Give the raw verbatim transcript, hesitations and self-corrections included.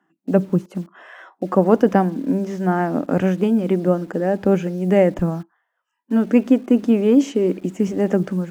допустим. У кого-то там, не знаю, рождение ребенка, да, тоже не до этого. Ну, какие-то такие вещи, и ты всегда так думаешь,